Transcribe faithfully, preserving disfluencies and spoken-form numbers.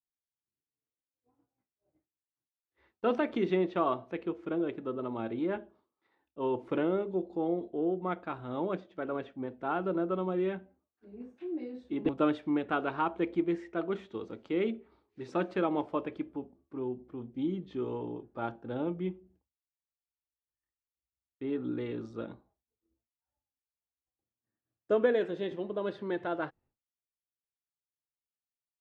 Então tá aqui, gente, ó. Tá aqui o frango aqui da Dona Maria. O frango com o macarrão. A gente vai dar uma experimentada, né, Dona Maria? Isso mesmo. E dar uma experimentada rápida aqui e ver se tá gostoso, ok? Deixa eu só tirar uma foto aqui pro, pro, pro vídeo, pra thumb. Beleza. Então, beleza, gente. Vamos dar uma experimentada